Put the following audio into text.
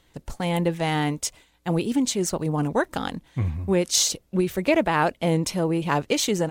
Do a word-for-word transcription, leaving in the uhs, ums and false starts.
the planned event, and we even choose what we want to work on, mm-hmm. which we forget about until we have issues